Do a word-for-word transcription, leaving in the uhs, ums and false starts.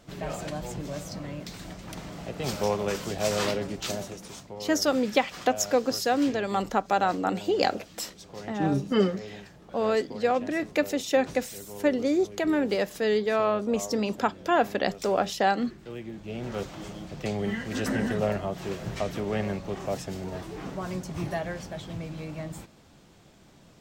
Vasilevsky was tonight. I think both, like we had a lot of good chances to score. Känns som hjärtat ska gå sönder och man tappar andan helt. Mm. Och jag brukar försöka förlika mig med det, för jag miste min pappa för ett år sedan. Really good game, but I think we we just need to learn how to how to win and put pucks in the net. Wanting to be better, especially maybe against